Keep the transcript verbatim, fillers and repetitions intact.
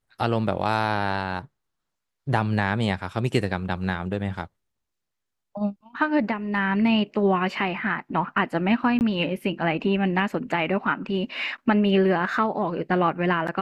อารมณ์แบบว่าดำน้ำอย่างเงี้ยครับเขามีกิจกรรมดำน้ำด้วยไหมครับอ๋อถ้าเกิดดำน้ำในตัวชายหาดเนาะอาจจะไม่ค่อยมีสิ่งอะไรที่มันน่าสนใจด้วยความที่มันมีเรือเข้าออกอยู่ตลอดเวลาแล้วก็